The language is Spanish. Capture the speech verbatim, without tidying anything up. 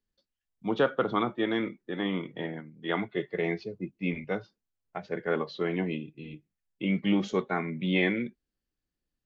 Muchas personas tienen, tienen eh, digamos que creencias distintas acerca de los sueños y, y incluso también